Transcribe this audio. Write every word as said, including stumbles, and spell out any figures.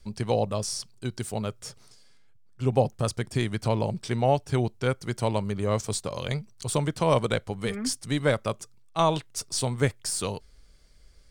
till vardags utifrån ett globalt perspektiv. Vi talar om klimathotet, vi talar om miljöförstöring. Och som vi tar över det på växt, mm. vi vet att allt som växer